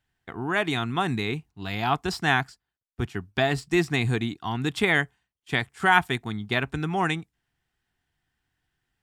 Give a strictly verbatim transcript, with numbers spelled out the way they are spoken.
Get ready on Monday, lay out the snacks, put your best Disney hoodie on the chair, check traffic when you get up in the morning,